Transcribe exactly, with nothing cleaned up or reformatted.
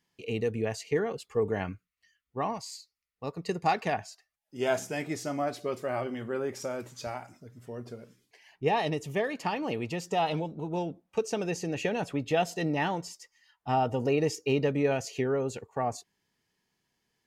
A W S Heroes program. Ross, welcome to the podcast. Yes, thank you so much both for having me. Really excited to chat. Looking forward to it. Yeah, and it's very timely. We just, uh, and we'll, we'll put some of this in the show notes. We just announced uh, the latest A W S Heroes across